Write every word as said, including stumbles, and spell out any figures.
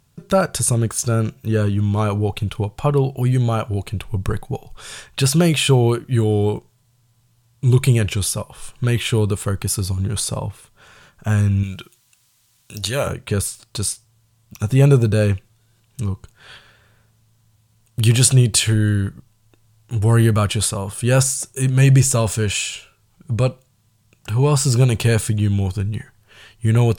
That to some extent, yeah, you might walk into a puddle or you might walk into a brick wall. Just make sure you're looking at yourself. Make sure the focus is on yourself. And yeah, I guess just at the end of the day, look, you just need to worry about yourself. Yes, it may be selfish, but who else is going to care for you more than you? You know what